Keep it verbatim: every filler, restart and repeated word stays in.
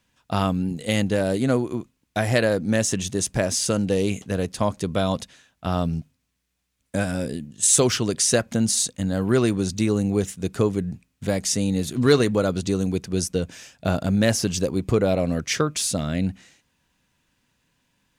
Um, and, uh, you know, I had a message this past Sunday that I talked about um, uh, social acceptance, and I really was dealing with the COVID vaccine. Is really what I was dealing with was the uh, a message that we put out on our church sign.